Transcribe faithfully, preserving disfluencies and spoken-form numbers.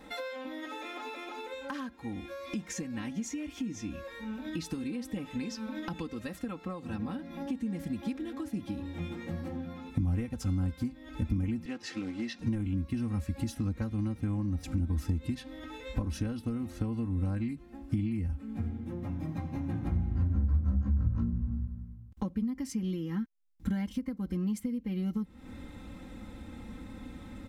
Άκου, η ξενάγηση αρχίζει. Ιστορίες τέχνης από το δεύτερο πρόγραμμα και την Εθνική Πινακοθήκη. Η Μαρία Κατσανάκη, επιμελήτρια της συλλογής νεοελληνικής ζωγραφικής του δέκατου ένατου αιώνα της Πινακοθήκης, παρουσιάζει το έργο του Θεόδωρου Ράλη, Ηλία. Ο πίνακας Ηλία προέρχεται από την ύστερη περίοδο